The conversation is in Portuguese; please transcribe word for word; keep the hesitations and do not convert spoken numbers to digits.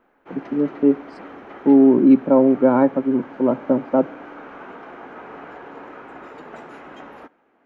Precisa ser, tipo, ir pra um lugar e fazer musculação, sabe?